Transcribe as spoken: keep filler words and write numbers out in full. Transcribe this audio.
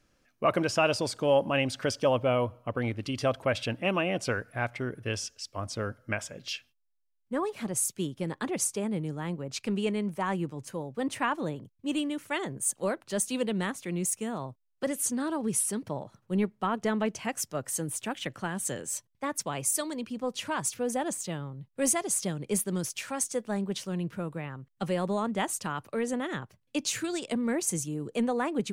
Welcome to Side Hustle School. My name is Chris Guillebeau. I'll bring you the detailed question and my answer after this sponsor message. Knowing how to speak and understand a new language can be an invaluable tool when traveling, meeting new friends, or just even to master a new skill. But it's not always simple when you're bogged down by textbooks and structured classes. That's why so many people trust Rosetta Stone. Rosetta Stone is the most trusted language learning program, available on desktop or as an app. It truly immerses you in the language you